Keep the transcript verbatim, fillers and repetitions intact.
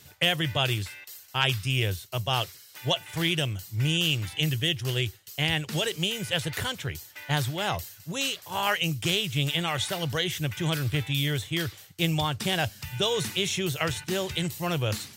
everybody's ideas about what freedom means individually and what it means as a country as well. We are engaging in our celebration of two hundred fifty years here in Montana. Those issues are still in front of us.